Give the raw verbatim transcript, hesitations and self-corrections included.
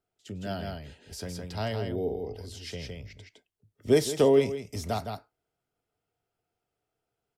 to nine as our entire world has changed. This story is not